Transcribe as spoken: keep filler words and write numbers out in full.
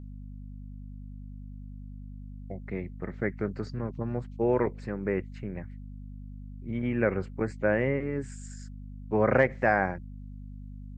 Ok, perfecto. Entonces nos vamos por opción B, China. Y la respuesta es correcta.